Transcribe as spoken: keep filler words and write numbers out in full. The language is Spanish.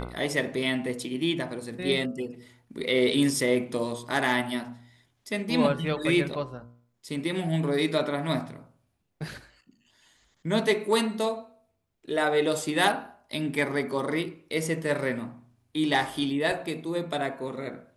Hay serpientes chiquititas, pero Sí, serpientes, eh, insectos, arañas. pudo Sentimos haber un sido cualquier ruidito, cosa. sentimos un ruidito atrás nuestro. No te cuento la velocidad en que recorrí ese terreno y la agilidad que tuve para correr.